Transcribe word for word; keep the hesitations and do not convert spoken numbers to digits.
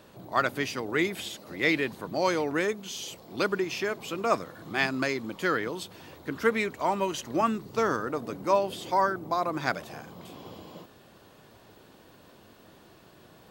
Artificial reefs created from oil rigs, Liberty ships, and other man-made materials contribute almost one-third of the Gulf's hard bottom habitat.